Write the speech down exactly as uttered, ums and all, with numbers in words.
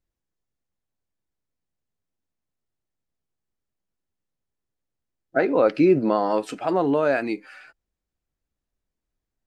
ايوه اكيد، ما سبحان الله يعني.